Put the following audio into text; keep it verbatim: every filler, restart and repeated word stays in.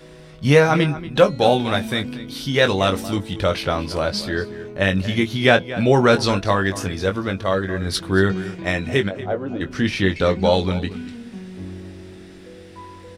Yeah, I mean, Doug Baldwin, I think he had a lot of fluky touchdowns last year, and he he got more red zone targets than he's ever been targeted in his career. And hey, man, I really appreciate Doug Baldwin.